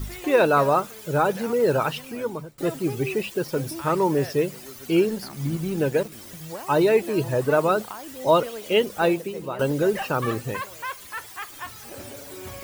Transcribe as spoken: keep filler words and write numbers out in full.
इसके अलावा राज्य में राष्ट्रीय महत्व की विशिष्ट संस्थानों में से AIIMS Bibi Nagar, I I T Hyderabad और एन आई टी वारंगल शामिल हैं।